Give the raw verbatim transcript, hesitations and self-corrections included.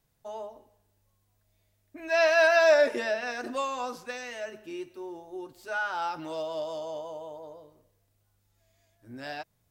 Nervos del Kiturtzamo.